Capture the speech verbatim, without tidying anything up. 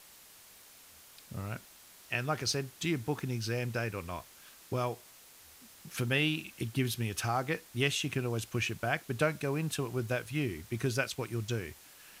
All right. And like I said, do you book an exam date or not? Well, for me, it gives me a target. Yes, you can always push it back, but don't go into it with that view, because that's what you'll do.